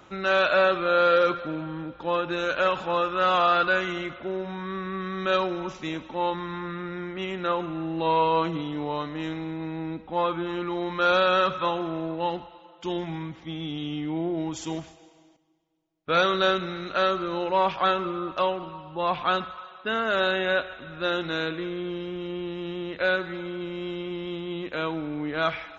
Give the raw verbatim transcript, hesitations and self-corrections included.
إن أباكم قد أخذ عليكم موثقا من الله ومن قبل ما فرطتم في يوسف فلن أبرح الأرض حتى يأذن لي أبي أو يحفظ